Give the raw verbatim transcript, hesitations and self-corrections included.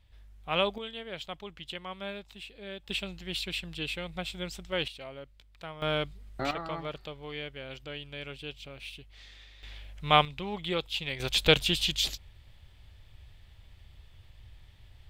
Ale ogólnie wiesz, na pulpicie mamy tyś, tysiąc dwieście osiemdziesiąt na siedemset dwadzieścia, ale tam e, przekonwertowuję, wiesz, do innej rozdzielczości. Mam długi odcinek za czterdzieści cztery.